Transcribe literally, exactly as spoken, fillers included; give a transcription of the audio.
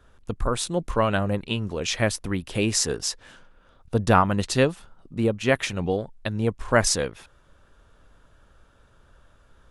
The personal pronoun in English has three cases: the dominative, the objectionable, and the oppressive.